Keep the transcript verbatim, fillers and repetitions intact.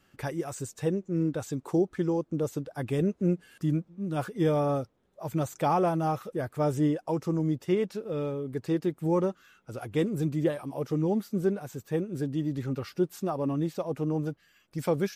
K I-Assistenten, das sind Co-Piloten, das sind Agenten, die nach ihr auf einer Skala nach ja quasi Autonomität äh, getätigt wurde. Also Agenten sind die, die am autonomsten sind, Assistenten sind die, die dich unterstützen, aber noch nicht so autonom sind. Die verwischen